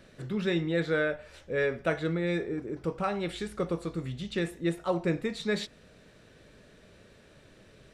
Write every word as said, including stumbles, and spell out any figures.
w dużej mierze, e, także my e, totalnie wszystko to, co tu widzicie, jest, jest autentyczne.